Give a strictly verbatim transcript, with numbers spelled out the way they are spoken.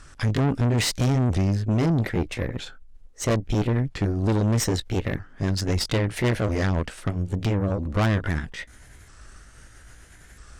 "I don't understand these men creatures," said Peter to little Missus Peter as they stared fearfully out from the dear old briar patch.